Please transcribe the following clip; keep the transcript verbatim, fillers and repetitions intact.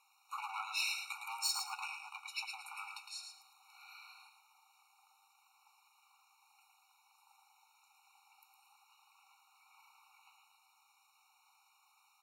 pretty much convince somebody that it was John Carpenter's.